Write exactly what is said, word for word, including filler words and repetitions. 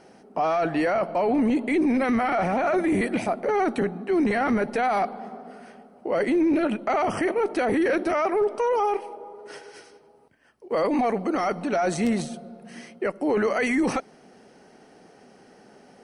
قال يا قوم إنما هذه الحياة الدنيا متاع وإن الآخرة هي دار القرار. وعمر بن عبد العزيز يقول أيها